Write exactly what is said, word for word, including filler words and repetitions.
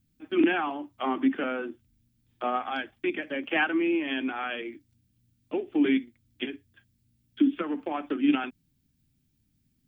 I do now uh, because uh, I speak at the academy, and I hopefully get to several parts of the United